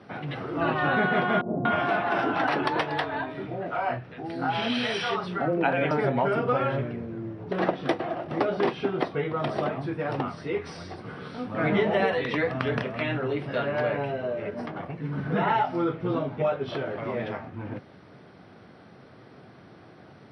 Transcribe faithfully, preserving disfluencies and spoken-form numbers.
I don't know if it's a multiplayer. You guys did shoot the speed run site in two thousand six? We did that at J J Japan Relief done quick. That would have put on quite the show. Yeah.